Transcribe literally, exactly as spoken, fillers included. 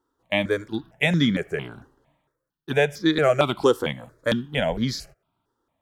and then ending it there. That's, you know, another cliffhanger. And, you know, he's